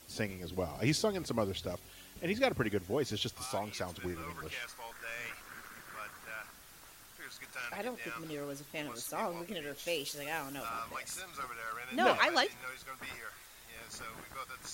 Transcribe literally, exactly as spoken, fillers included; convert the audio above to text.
singing as well. He's sung in some other stuff, and he's got a pretty good voice. It's just the song uh, sounds weird in English. All day, but, uh, it's a good time I don't think down. Manira was a fan of the song. Looking at her face, she's like, I don't know about uh, Mike this. Sims over there. Ran no, I like. He knows he's going to be here. Yeah, so we both at the